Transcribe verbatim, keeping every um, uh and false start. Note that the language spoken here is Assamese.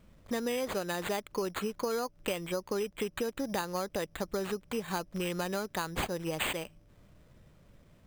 নামেৰে জনাজাত কোঝিকোড়ক কেন্দ্ৰ কৰি তৃতীয়টো ডাঙৰ তথ্য প্ৰযুক্তি হাব নিৰ্মাণৰ কাম চলি আছে।